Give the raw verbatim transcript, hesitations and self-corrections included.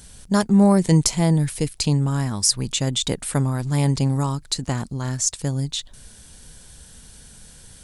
Not more than ten or fifteen miles, we judged it from our landing rock to that last village.